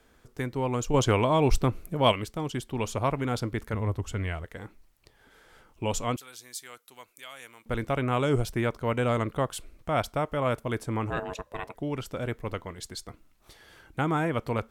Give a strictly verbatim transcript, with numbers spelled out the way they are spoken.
Tein tuolloin suosiolla alusta, ja valmista on siis tulossa harvinaisen pitkän odotuksen jälkeen. Los Angelesin sijoittuva ja aiemman pelin tarinaa löyhästi jatkava Dead Island kaksi päästää pelaajat valitsemaan hahmonsa kuudesta eri protagonistista. Nämä eivät ole